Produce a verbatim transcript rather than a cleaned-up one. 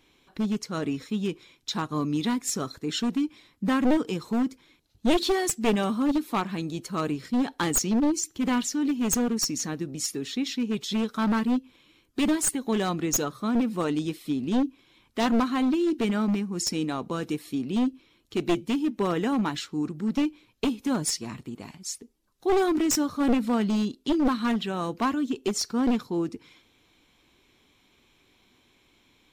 پی تاریخی چغامیرک ساخته شده در نوع خود یکی از بناهای فرهنگی تاریخی عظیمی است که در سال هزار و سیصد و بیست و شش هجری قمری به دست غلامرضاخان والی فیلی در محله‌ای به نام حسین آباد فیلی که به ده بالا مشهور بوده احداث گردیده است. غلامرضاخان والی این محل را برای اسکان خود